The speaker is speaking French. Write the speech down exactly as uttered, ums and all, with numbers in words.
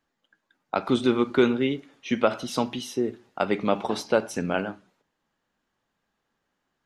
À cause de vos conneries, j'suis parti sans pisser, avec ma prostate c'est malin.